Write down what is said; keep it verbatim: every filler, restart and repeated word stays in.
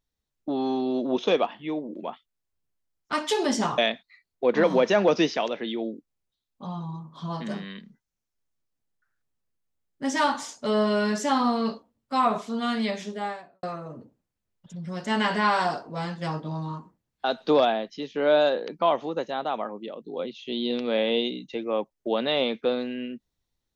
五五岁吧 ，U 五吧。啊，这么小？对，我知道、哦、我见过最小的是 U 五。哦，好的。嗯，那像呃像高尔夫呢，你也是在呃怎么说加拿大玩比较多吗？啊，对，其实高尔夫在加拿大玩的会比较多，是因为这个国内跟